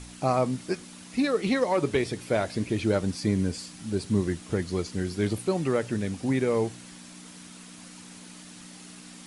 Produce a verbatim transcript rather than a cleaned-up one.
Um, here, here are the basic facts in case you haven't seen this this movie, Craig's listeners. There's a film director named Guido